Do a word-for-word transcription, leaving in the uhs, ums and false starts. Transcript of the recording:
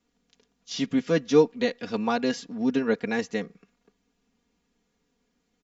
she prefer joke that her mothers wouldn't recognise them